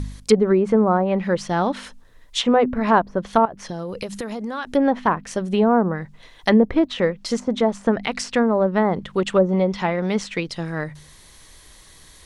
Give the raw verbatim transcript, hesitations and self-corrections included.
Did the reason lie in herself? She might perhaps have thought so if there had not been the facts of the armor, and the picture to suggest some external event which was an entire mystery to her.